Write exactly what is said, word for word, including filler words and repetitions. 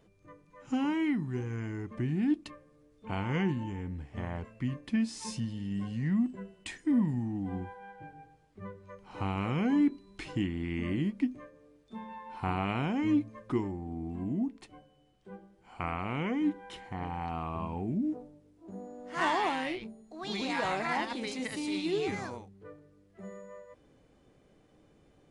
Hi, Rabbit. I am happy to see you too. Hi, Pig. Hi, Goat. Hi, Cow. Hi, we are happy to see you.